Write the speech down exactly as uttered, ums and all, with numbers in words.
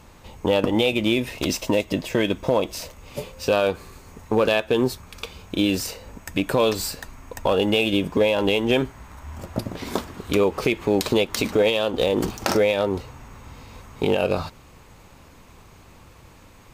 Now the negative is connected through the points. So what happens is, because on a negative ground engine, your clip will connect to ground, and ground, you know, the